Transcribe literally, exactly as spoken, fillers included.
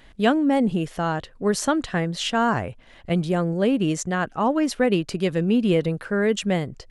Young men, he thought, were sometimes shy, and young ladies not always ready to give immediate encouragement.